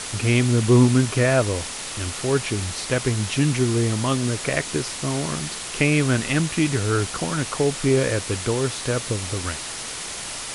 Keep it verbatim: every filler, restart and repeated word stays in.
came the booming cattle, and Fortune, stepping gingerly among the cactus thorns, came and emptied her cornucopia at the doorstep of the ranch.